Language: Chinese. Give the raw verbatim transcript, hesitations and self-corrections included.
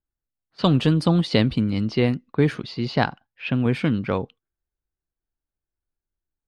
宋真宗咸平年间归属西夏，升为顺州。